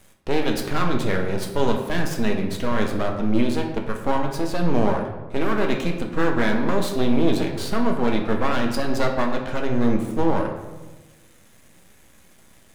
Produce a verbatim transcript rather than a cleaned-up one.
David's commentary is full of fascinating stories about the music, the performances, and more. In order to keep the program mostly music, some of what he provides ends up on the cutting room floor.